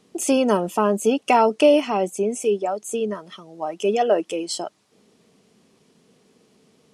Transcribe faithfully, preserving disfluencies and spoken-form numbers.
智能泛指較機械展示有智能行為嘅一類技術